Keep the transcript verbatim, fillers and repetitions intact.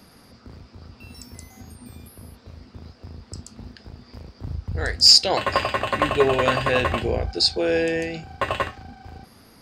Alright, Stomp. You go ahead and go out this way.